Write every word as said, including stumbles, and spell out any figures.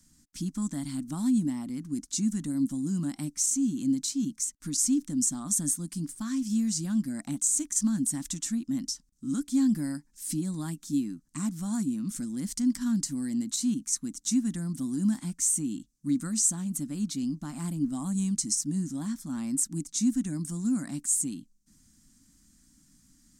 People that had volume added with Juvederm Voluma X C in the cheeks perceived themselves as looking five years younger at six months after treatment. Look younger, feel like you. Add volume for lift and contour in the cheeks with Juvederm Voluma X C. Reverse signs of aging by adding volume to smooth laugh lines with Juvederm Volure X C.